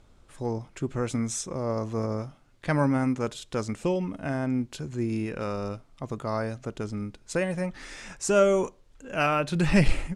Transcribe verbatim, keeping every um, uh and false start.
for two persons, uh, the cameraman that doesn't film and the uh, other guy that doesn't say anything. So uh, today